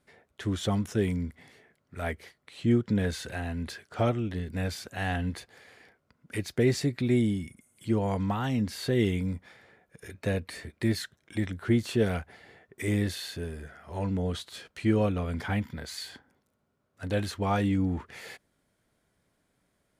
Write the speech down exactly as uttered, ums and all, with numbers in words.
to something like cuteness and cuddliness, and it's basically your mind saying that this little creature is uh, almost pure loving kindness. And that is why you